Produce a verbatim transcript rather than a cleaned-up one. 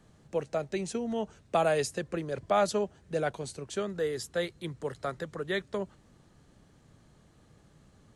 importante insumo para este primer paso de la construcción de este importante proyecto.